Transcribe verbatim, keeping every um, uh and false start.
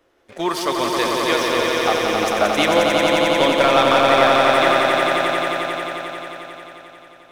Curso contencioso administrativo contra la materialización.